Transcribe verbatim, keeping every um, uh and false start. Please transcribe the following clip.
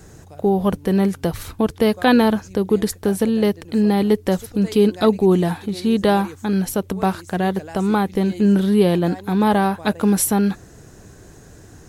كو هرتنا التف هرتي كانر تقول استزلت إن لتف إنكين أقوله جيدا أن ستباخ قرار التماتن إن ريالا أمارا أكمسن